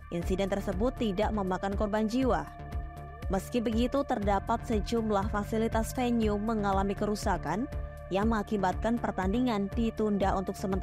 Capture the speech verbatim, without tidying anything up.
insiden tersebut tidak memakan korban jiwa. Meski begitu, terdapat sejumlah fasilitas venue mengalami kerusakan yang mengakibatkan pertandingan ditunda untuk sementara.